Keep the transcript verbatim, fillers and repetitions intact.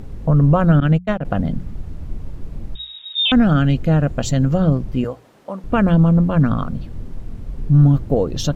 on banaanikärpänen. Banaanikärpäsen valtio on Panaman banaani. Makoisa